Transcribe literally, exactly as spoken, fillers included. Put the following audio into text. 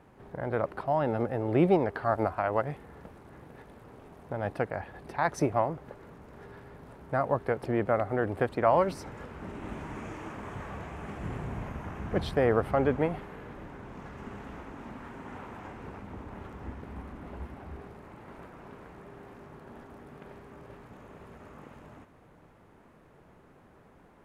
I ended up calling them and leaving the car on the highway. Then I took a taxi home. That worked out to be about one hundred fifty dollars, which they refunded me.